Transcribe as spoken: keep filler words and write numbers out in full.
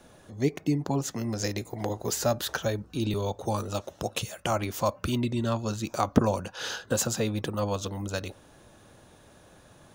Vic Dimples, muhimu zaidi kumbuka kusubscribe ili wa kwanza kupokea taarifa pindi ninavyozi upload. Na sasa hivi tunavyozungumza ni